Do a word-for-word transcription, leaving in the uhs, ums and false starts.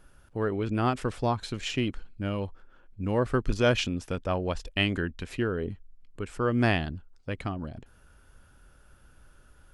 For it was not for flocks of sheep, no, nor for possessions that thou wast angered to fury, but for a man, thy comrade.